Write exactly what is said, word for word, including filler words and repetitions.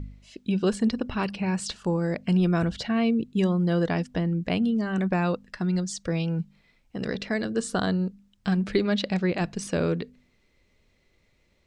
If you've listened to the podcast for any amount of time, you'll know that I've been banging on about the coming of spring and the return of the sun on pretty much every episode.